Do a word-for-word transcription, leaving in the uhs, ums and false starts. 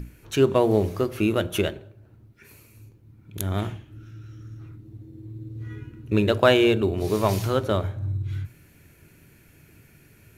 chưa bao gồm cước phí vận chuyển. Đó. Mình đã quay đủ một cái vòng thớt rồi.